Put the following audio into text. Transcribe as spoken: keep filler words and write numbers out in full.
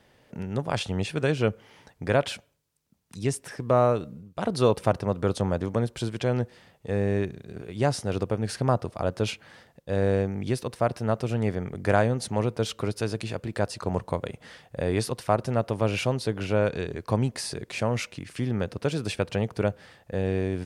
No właśnie, mi się wydaje, że gracz jest chyba bardzo otwartym odbiorcą mediów, bo on jest przyzwyczajony, yy, jasne, że do pewnych schematów, ale też yy, jest otwarty na to, że nie wiem, grając może też korzystać z jakiejś aplikacji komórkowej. Yy, jest otwarty na towarzyszące grze yy, komiksy, książki, filmy. To też jest doświadczenie, które yy,